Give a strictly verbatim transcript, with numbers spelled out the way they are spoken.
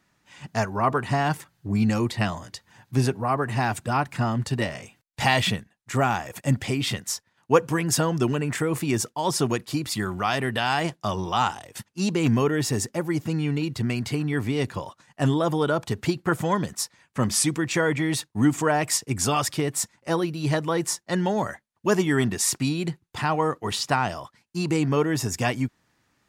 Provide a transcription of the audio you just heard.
At Robert Half, we know talent. Visit robert half dot com today. Passion, drive, and patience. What brings home the winning trophy is also what keeps your ride or die alive. eBay Motors has everything you need to maintain your vehicle and level it up to peak performance, from superchargers, roof racks, exhaust kits, L E D headlights, and more. Whether you're into speed, power, or style, eBay Motors has got you.